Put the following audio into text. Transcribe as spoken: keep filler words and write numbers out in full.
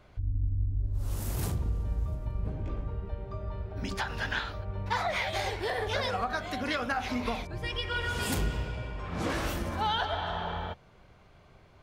見たんだな。だから分かってくれよな、久美子。